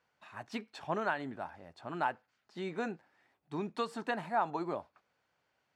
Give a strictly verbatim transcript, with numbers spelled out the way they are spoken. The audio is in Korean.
아직 저는 아닙니다. 예, 저는 아직은 눈 떴을 땐 해가 안 보이고요.